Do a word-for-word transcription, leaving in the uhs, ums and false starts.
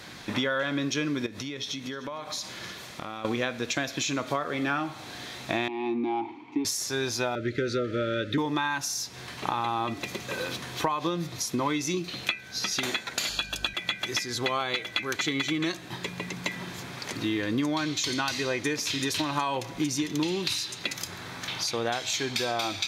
The D R M engine with a D S G gearbox. Uh, we have the transmission apart right now, and uh, this is uh, because of a dual mass um, problem. It's noisy. See, this is why we're changing it. The uh, new one should not be like this. See this one, how easy it moves. So that should uh,